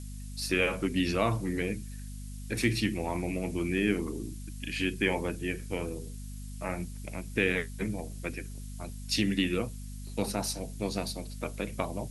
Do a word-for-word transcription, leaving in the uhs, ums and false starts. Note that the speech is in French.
C'est un peu bizarre, oui, mais effectivement, à un moment donné, euh, j'étais, on va dire, euh, un, un T M, on va dire, un team leader dans un centre, dans un centre d'appel, pardon.